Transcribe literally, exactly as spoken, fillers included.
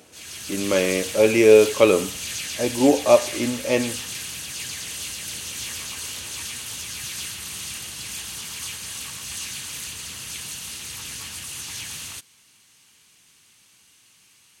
in my earlier column, I grew up in an